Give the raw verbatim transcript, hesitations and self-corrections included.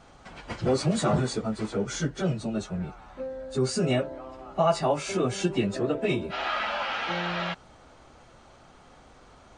我从小就喜欢足球，是正宗的球迷。九四年，巴乔射失点球的背影。